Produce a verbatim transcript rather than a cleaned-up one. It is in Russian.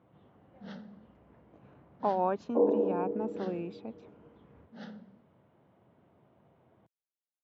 Очень приятно слышать.